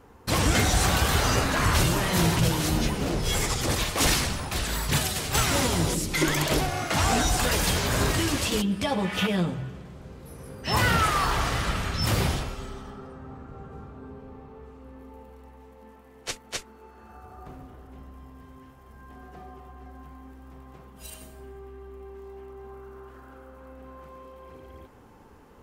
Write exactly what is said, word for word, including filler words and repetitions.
Double kill.